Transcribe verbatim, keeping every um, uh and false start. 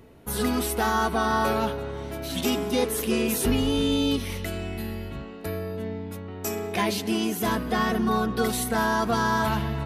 Zůstává vždyť dětský smích, každý zadarmo dostává.